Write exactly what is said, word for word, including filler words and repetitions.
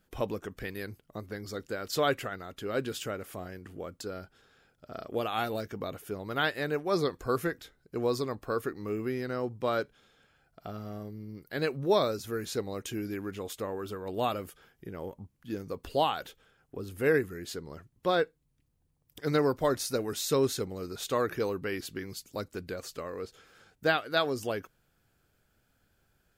public opinion on things like that. So I try not to. I just try to find what uh, uh, what I like about a film. And I and it wasn't perfect. It wasn't a perfect movie, you know, but um, and it was very similar to the original Star Wars. There were a lot of, you know, you know, the plot was very, very similar. But and there were parts that were so similar. The Star Killer base being like the Death Star was that that was like